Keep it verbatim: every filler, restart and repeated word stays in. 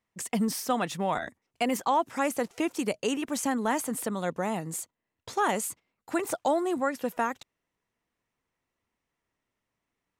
and so much more. And is all priced at fifty to eighty percent less than similar brands. Plus, Quince only works with factories